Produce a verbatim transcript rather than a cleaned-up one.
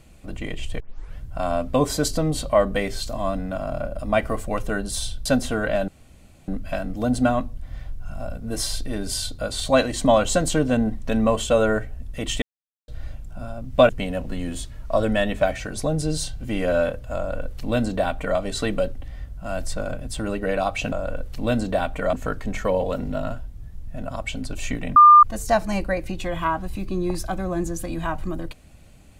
the G H two. Uh, both systems are based on uh, a Micro Four Thirds sensor and, and lens mount. Uh, this is a slightly smaller sensor than, than most other H D Rs, uh, but being able to use other manufacturers' lenses via uh, lens adapter, obviously, but uh, it's, a, it's a really great option. Uh, lens adapter for control and, uh, and options of shooting. That's definitely a great feature to have if you can use other lenses that you have from other